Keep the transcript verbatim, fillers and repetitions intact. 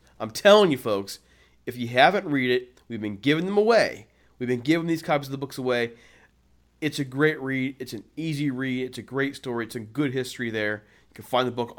I'm telling you, folks, if you haven't read it, we've been giving them away. We've been giving these copies of the books away. It's a great read. It's an easy read. It's a great story. It's a good history there. You can find the book